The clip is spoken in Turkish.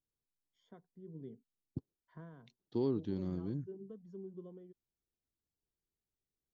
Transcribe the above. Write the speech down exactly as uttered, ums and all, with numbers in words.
Şak diye bulayım. Ha. Doğru diyorsun Google'a abi. yazdığımda bizim uygulamayı